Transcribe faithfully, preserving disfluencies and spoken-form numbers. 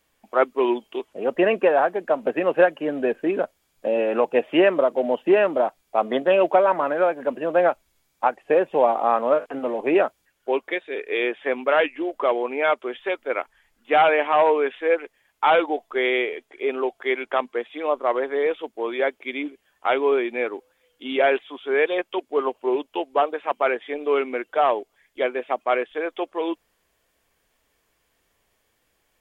comprar productos. Ellos tienen que dejar que el campesino sea quien decida eh, lo que siembra, como siembra. También tienen que buscar la manera de que el campesino tenga acceso a, a nuevas tecnologías. Porque se, eh, sembrar yuca, boniato, etcétera, ya ha dejado de ser algo que en lo que el campesino a través de eso podía adquirir algo de dinero. Y al suceder esto, pues los productos van desapareciendo del mercado. Y al desaparecer estos productos,